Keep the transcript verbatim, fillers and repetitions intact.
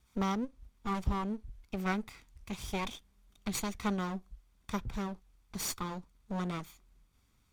Mam, oedd hon, ifanc, gellir, oesoedd canol, capel, ysgol, mlynedd.